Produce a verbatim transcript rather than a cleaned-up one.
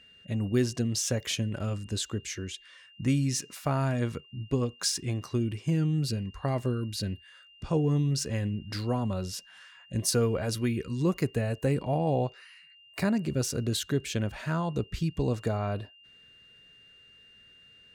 and wisdom section of the scriptures. These five books include hymns and proverbs and poems and dramas. And so as we look at that, they all kind of give us a description of how the people of God